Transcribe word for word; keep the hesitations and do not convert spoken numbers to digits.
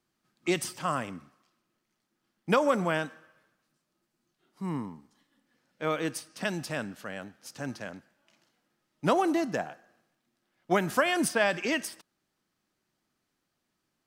It's time. No one went, hmm. Oh, it's ten ten, Fran. It's ten ten. No one did that. When Fran said, it's